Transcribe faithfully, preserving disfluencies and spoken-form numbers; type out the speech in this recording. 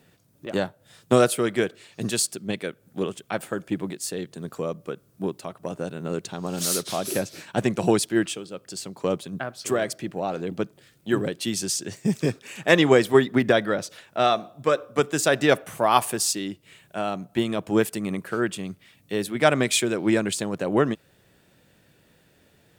Yeah. Yeah. No, that's really good. And just to make a little, I've heard people get saved in the club, but we'll talk about that another time on another podcast. I think the Holy Spirit shows up to some clubs and Absolutely. drags people out of there. But you're right, Jesus. Anyways, we we digress. Um, but but this idea of prophecy um, being uplifting and encouraging is we got to make sure that we understand what that word means.